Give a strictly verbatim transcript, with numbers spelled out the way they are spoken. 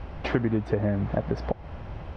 attributed to him at this point.